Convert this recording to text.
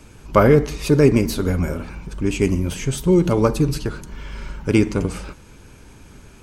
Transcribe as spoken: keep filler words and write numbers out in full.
Поэт всегда имеется Гомер, исключений не существует, а у латинских риторов